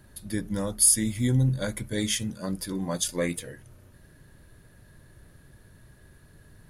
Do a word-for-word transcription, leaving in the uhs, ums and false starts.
did not see human occupation until much later.